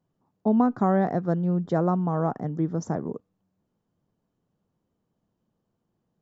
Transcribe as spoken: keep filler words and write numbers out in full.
Omar Khayyam Avenue Jalan Molek and Riverside Road